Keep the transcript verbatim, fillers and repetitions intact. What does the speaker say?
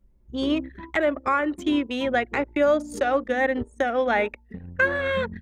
and I'm on T V, like, I feel so good and so, like, "Ah!"